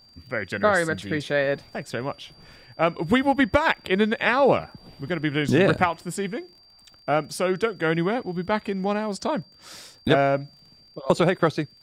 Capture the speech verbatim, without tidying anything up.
Very generous. Very much indeed. Appreciated. Thanks very much. Um, we will be back in an hour. We're going to be doing some yeah. rip outs this evening. Um, so don't go anywhere. We'll be back in one hour's time. Yep. Um, also, hey, Krusty.